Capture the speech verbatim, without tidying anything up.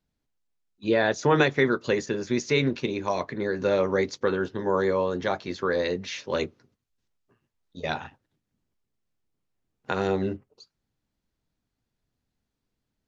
Yeah, it's one of my favorite places. We stayed in Kitty Hawk near the Wrights Brothers Memorial and Jockey's Ridge. Like, yeah. Um,